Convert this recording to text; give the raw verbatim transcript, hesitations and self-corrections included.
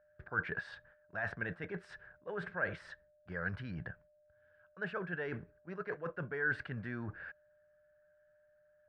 purchase. Last minute tickets, lowest price, guaranteed. On the show today, we look at what the Bears can do